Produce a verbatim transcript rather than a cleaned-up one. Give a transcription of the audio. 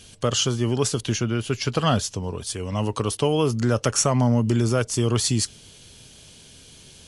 Перше з'явилася в тисяча дев'ятсот чотирнадцятому році. Вона використовувалась для так само мобілізації російських